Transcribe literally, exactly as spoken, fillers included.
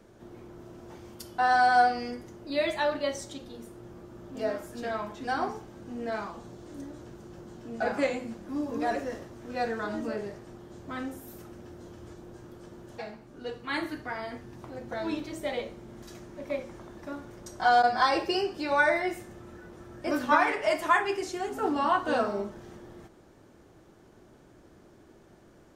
Um, yours, I would guess Chickies. Yes. No. Chickies. No. No. No. Okay. Ooh, we got it. it. We got it wrong. Who is it? Mine's. Okay. Look, mine's Luke Bryan. Luke Bryan. Oh, you just said it. Okay, go. Um, I think yours. It's Luke hard. Bryan. It's hard because she likes a lot though.